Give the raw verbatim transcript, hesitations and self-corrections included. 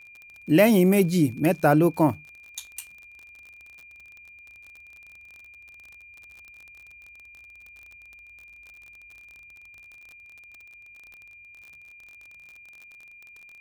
lẹ́yìn méjì mẹ́ta ló kàn.